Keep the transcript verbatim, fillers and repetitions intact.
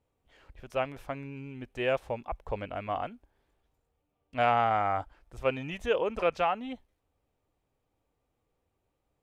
Ich würde sagen, wir fangen mit der vom Abkommen einmal an. Ah, das war eine Niete und Rajani?